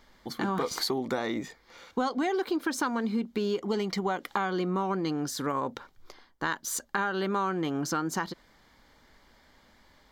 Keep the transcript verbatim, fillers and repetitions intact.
with oh, books all day. Well, we're looking for someone who'd be willing to work early mornings, Rob. That's early mornings on Saturday.